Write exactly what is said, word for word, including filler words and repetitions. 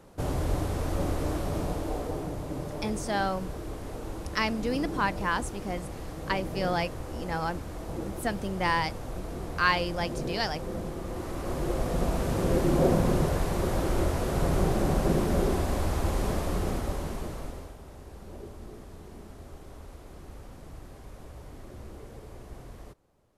And so I'm doing the podcast because I feel like, you know, I'm, it's something that I like to do. I like